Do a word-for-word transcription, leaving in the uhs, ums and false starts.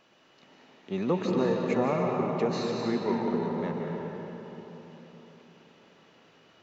It looks like John just scribbled on the map.